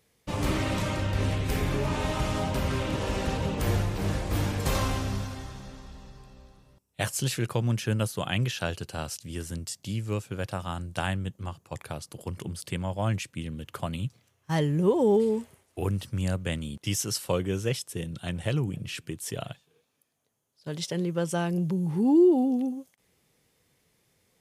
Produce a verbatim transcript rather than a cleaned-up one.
Herzlich willkommen und schön, dass du eingeschaltet hast. Wir sind die Würfelveteranen, dein Mitmach-Podcast rund ums Thema Rollenspiel mit Conny. Hallo. Und mir, Benny. Dies ist Folge sechzehn, ein Halloween-Spezial. Soll ich dann lieber sagen, buhu?